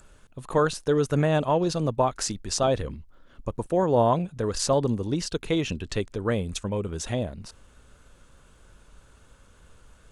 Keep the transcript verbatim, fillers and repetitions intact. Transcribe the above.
Of course, there was the man always on the box seat beside him, but before long there was seldom the least occasion to take the reins from out of his hands.